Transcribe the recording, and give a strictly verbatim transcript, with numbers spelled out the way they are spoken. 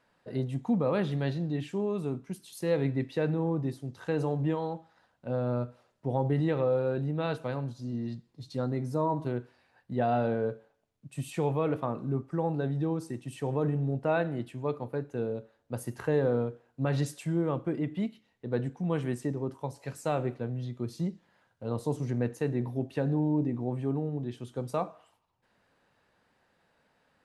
Et du coup, bah ouais, j'imagine des choses, plus tu sais, avec des pianos, des sons très ambiants, euh, pour embellir euh, l'image. Par exemple, je dis, je dis un exemple, euh, il y a, euh, tu survoles, enfin, le plan de la vidéo, c'est tu survoles une montagne et tu vois qu'en fait, euh, bah, c'est très euh, majestueux, un peu épique. Et bah, du coup, moi, je vais essayer de retranscrire ça avec la musique aussi, euh, dans le sens où je vais mettre, tu sais, des gros pianos, des gros violons, des choses comme ça.